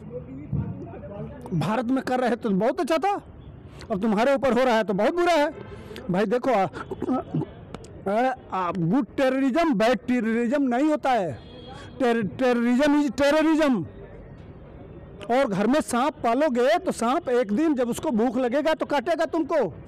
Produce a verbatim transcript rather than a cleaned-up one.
भारत में कर रहे तो बहुत अच्छा था, और तुम्हारे ऊपर हो रहा है तो बहुत बुरा है भाई। देखो गुड टेररिज्म बैड टेररिज्म नहीं होता है, टेर, टेररिज्म इज टेररिज्म। और घर में सांप पालोगे तो सांप एक दिन जब उसको भूख लगेगा तो काटेगा तुमको।